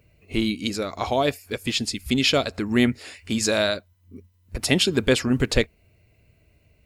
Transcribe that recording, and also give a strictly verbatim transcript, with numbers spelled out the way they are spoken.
He is a, a high efficiency finisher at the rim. He's a, potentially the best rim protector